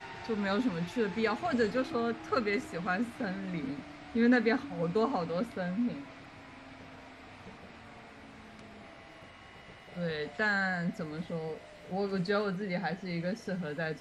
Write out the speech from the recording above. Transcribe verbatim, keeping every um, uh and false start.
就没有什么去的必要，或者就说特别喜欢森林，因为那边好多好多森林。对，但怎么说，我我觉得我自己还是一个适合在